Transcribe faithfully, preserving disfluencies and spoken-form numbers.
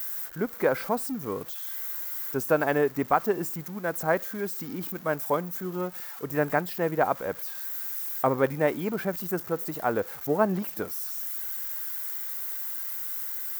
Lübcke erschossen wird, das dann eine Debatte ist, die du in der Zeit führst, die ich mit meinen Freunden führe und die dann ganz schnell wieder abebbt. Aber bei D I N A E beschäftigt das plötzlich alle. Woran liegt es?